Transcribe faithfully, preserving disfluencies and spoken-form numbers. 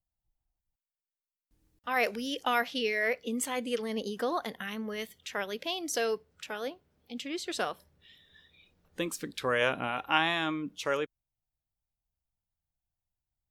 All right, we are here inside the Atlanta Eagle, and I'm with Charlie Payne. So, Charlie, introduce yourself. Thanks, Victoria. Uh, I am Charlie